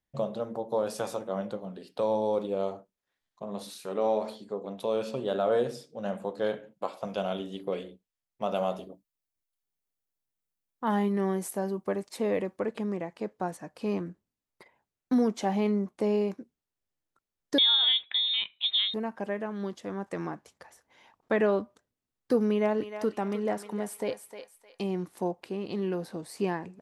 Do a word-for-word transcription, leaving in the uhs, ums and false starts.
encontré un poco ese acercamiento con la historia, con lo sociológico, con todo eso, y a la vez un enfoque bastante analítico y matemático. Ay, no, está súper chévere porque mira qué pasa que mucha gente es una carrera mucho de matemáticas, pero tú mira, tú también le das como este enfoque en lo social.